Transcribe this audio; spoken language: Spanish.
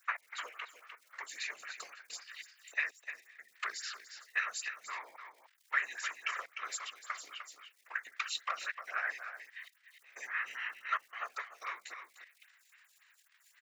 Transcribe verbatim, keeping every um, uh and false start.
su posición entonces este, pues ya no siendo vaya a ser un rato esos recursos porque pues pasa para no, no, no, no,